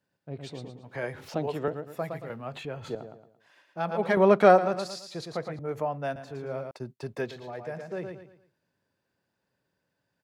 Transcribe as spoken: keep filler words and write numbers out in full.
Excellent. Okay. Thank well, you very much. Thank you very much. Yes. Yeah. Um, okay. Well, look. Uh, let's just quickly move on then to uh, to, to digital identity.